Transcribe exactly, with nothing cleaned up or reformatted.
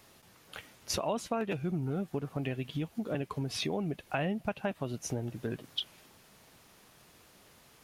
Zur Auswahl der Hymne wurde von der Regierung eine Kommission mit allen Parteivorsitzenden gebildet.